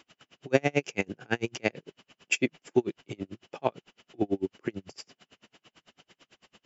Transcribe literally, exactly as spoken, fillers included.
Where can I get cheap food in Port-au-Prince?